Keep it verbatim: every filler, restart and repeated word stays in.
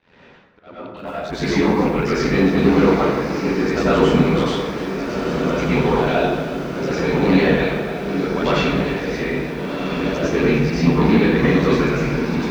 La sesión con el presidente número cuarenta y siete de Estados Unidos, en tiempo local, la ceremonia en Washington, D C, hasta veinticinco mil elementos de las